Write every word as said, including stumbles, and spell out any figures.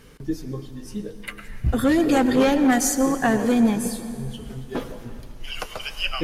C'est moi qui décide. Rue Gabriel Massot à Vennes.